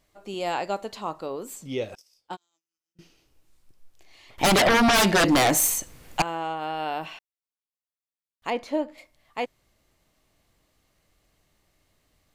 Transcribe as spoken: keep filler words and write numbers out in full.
The uh, I got the tacos. Yes. Um, and oh my goodness, uh, I took I